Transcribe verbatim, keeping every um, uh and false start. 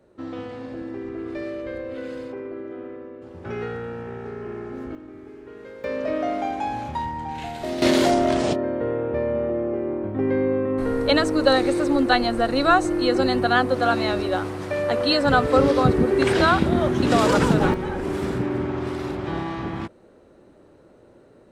He nascut en aquestes muntanyes de Ribes i és on he entrenat tota la meva vida. Aquí és on em formo com a esportista i com a persona.